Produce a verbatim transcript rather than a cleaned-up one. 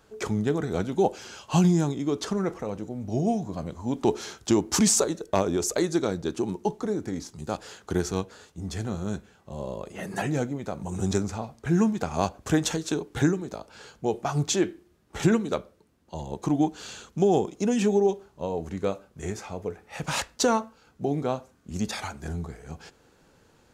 경쟁을 해가지고 아니 그냥 이거 천 원에 팔아가지고 뭐 그거 하면 그것도 저 프리 사이즈 아 사이즈가 이제 좀 업그레이드 되어 있습니다. 그래서 이제는 어 옛날 이야기입니다. 먹는 장사 별로입니다. 프랜차이즈 별로입니다. 뭐 빵집 별로입니다. 어 그리고 뭐 이런 식으로 어 우리가 내 사업을 해봤자 뭔가 일이 잘 안 되는 거예요.